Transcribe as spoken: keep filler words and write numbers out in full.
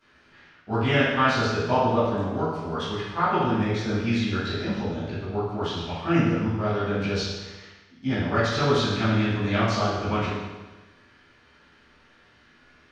organic process that bubbled up from the workforce, which probably makes them easier to implement if the workforce is behind them, rather than just, you know, Rex Tillerson coming in from the outside with a bunch of